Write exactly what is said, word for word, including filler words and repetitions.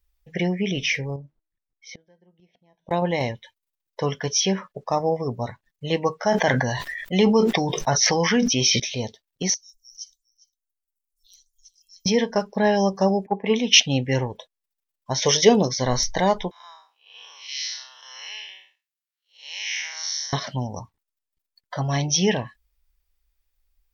Преувеличиваю. Сюда других не отправляют. Только тех, у кого выбор. Либо каторга, либо тут отслужить десять лет и командиры, как правило, кого поприличнее берут. Осужденных за растрату. Махнула. Командира?